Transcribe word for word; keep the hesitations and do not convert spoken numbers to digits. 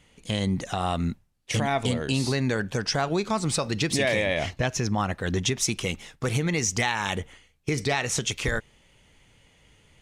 and um, travelers in, in England. They're they're travel. He calls himself the Gypsy yeah, King. Yeah, yeah. That's his moniker, the Gypsy King. But him and his dad, his dad is such a character.